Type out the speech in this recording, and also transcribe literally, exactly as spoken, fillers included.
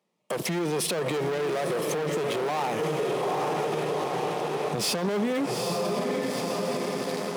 A few of us start getting ready like a fourth of July. And some of you,